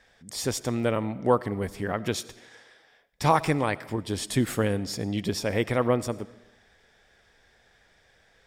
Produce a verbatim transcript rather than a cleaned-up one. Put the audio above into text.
system that I'm working with here. I'm just talking like we're just two friends, and you just say, hey, can I run something